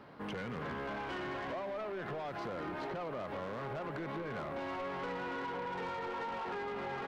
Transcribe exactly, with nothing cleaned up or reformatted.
ten or... Well, whatever your clock says. It's coming up, all right? Have a good day now.